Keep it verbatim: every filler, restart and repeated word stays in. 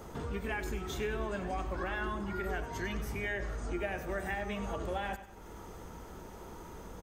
You could actually chill and walk around. You could have drinks here. You guys were having a blast.